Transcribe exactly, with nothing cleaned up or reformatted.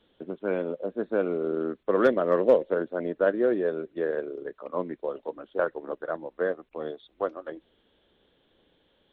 Ese es el, ese es el problema, los dos, el sanitario y el, y el económico, el comercial, como lo queramos ver. Pues bueno, la